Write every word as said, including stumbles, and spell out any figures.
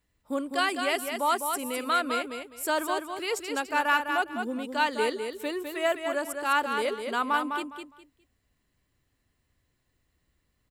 हुनका yes boss सिनेमामे सर्वोत्कृष्ट नकारात्मक भूमिका लेल फिल्मफेयर पुरस्कार लेल नामांकित।